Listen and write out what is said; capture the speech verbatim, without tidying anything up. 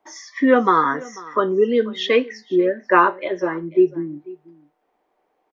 Für Maß von William Shakespeare gab er sein Debüt.